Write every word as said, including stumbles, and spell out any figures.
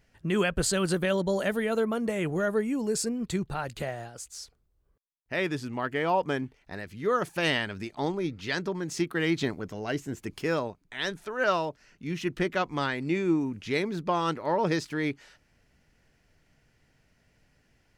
New episodes available every other Monday wherever you listen to podcasts. Hey, this is Mark A. Altman, and if you're a fan of the only gentleman secret agent with a license to kill and thrill, you should pick up my new James Bond oral history,